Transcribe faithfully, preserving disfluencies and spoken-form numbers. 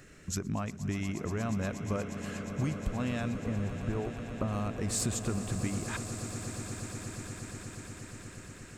It might be around that, but we plan and have built uh, a system to be